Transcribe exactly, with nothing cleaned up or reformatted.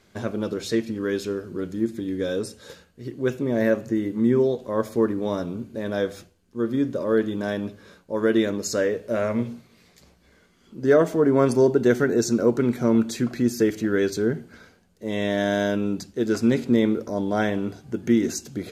I have another safety razor review for you guys. With me I have the Mule R forty-one, and I've reviewed the R eighty-nine already on the site. Um, the R forty-one is a little bit different. It's an open comb two-piece safety razor, and it is nicknamed online the Beast because